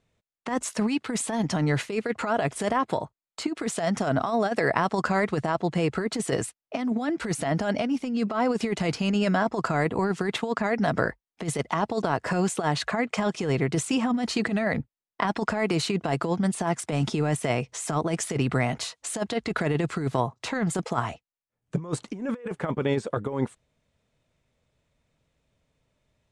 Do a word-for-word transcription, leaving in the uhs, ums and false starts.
That's three percent on your favorite products at Apple, two percent on all other Apple Card with Apple Pay purchases, and one percent on anything you buy with your titanium Apple Card or virtual card number. Visit apple.co slash card calculator to see how much you can earn. Apple Card issued by Goldman Sachs Bank U S A, Salt Lake City branch. Subject to credit approval. Terms apply. The most innovative companies are going